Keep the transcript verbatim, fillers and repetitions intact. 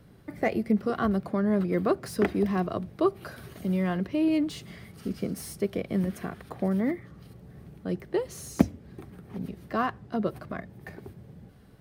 that you can put on the corner of your book. So if you have a book and you're on a page, you can stick it in the top corner like this, and you've got a bookmark.